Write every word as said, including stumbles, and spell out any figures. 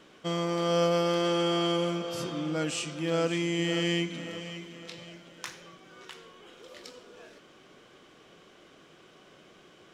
لشگری